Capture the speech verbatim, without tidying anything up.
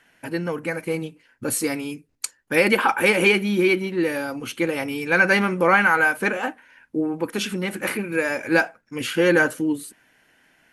اتبهدلنا ورجعنا تاني. بس يعني فهي دي حق، هي هي دي هي دي المشكله يعني، اللي انا دايما براهن على فرقه وبكتشف ان هي في الاخر آه، لا مش هي اللي هتفوز.